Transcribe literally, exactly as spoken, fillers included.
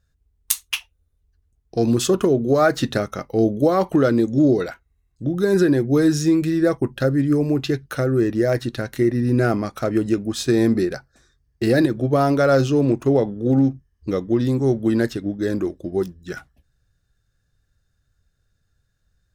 Omusoto ogwa kitaka ogwakula ne guwola gugenze ne gwezingirira ku ttabi ly'omuti ekkalu erya kitaka eririna amakabyo gye gusembera era ne gubangalaza omutwe waggulu nga gulinga ogulina kye gugenda okubojja.